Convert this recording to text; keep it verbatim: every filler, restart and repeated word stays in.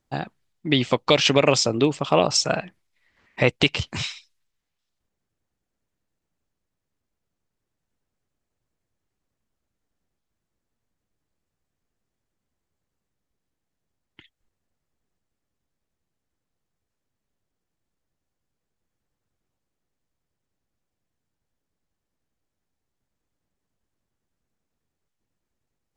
بيفكرش بره الصندوق فخلاص هيتكل.